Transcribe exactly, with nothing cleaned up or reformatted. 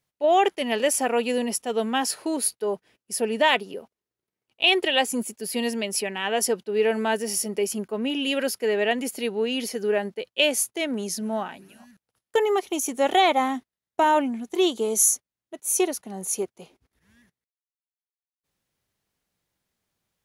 porten al desarrollo de un Estado más justo y solidario. Entre las instituciones mencionadas se obtuvieron más de sesenta y cinco mil libros que deberán distribuirse durante este mismo año. Con imagen Isidro Herrera, Paulina Rodríguez, Noticieros Canal siete.